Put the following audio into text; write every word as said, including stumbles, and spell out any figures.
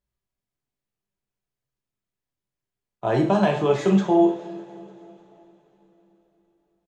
啊，一般来说，生抽